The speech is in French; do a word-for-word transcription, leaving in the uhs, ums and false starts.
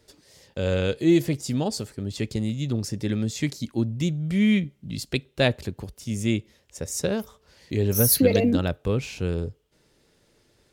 Euh, et effectivement, sauf que monsieur Kennedy, donc c'était le monsieur qui, au début du spectacle, courtisait sa sœur, et elle va Sue se le Ellen. mettre dans la poche. Euh...